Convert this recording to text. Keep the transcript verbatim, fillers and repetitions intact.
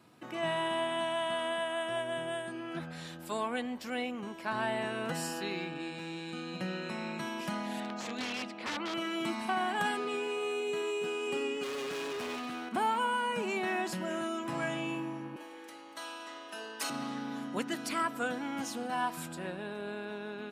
Again, for in drink I'll seek sweet company. My ears will ring with the tavern's laughter.